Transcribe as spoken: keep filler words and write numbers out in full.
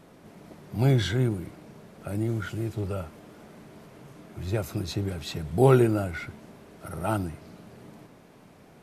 Мы живы. Они ушли туда, взяв на себя все боли наши, раны.